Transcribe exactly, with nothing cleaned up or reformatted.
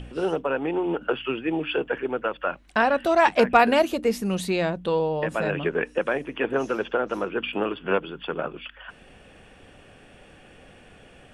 να παραμείνουν στους Δήμους τα χρήματα αυτά. Άρα τώρα Υπάρχει... επανέρχεται στην ουσία το επανέρχεται. θέμα. Επανέρχεται και θέλουν τα λεφτά να τα μαζέψουν όλα στην Τράπεζα της Ελλάδος.